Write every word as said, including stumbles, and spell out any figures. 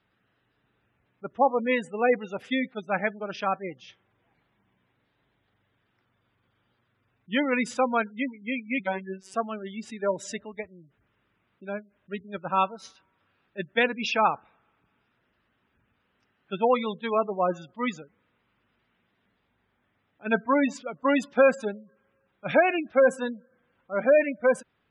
The problem is the labourers are few because they haven't got a sharp edge. You're really someone, you, you, you're going to someone where you see the old sickle getting, you know, reaping of the harvest. It better be sharp. Because all you'll do otherwise is bruise it. And a bruised, a bruised person, a hurting person, a hurting person